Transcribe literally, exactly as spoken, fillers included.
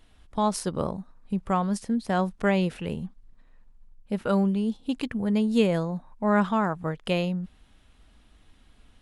Possible, he promised himself bravely. If only he could win a Yale or a Harvard game.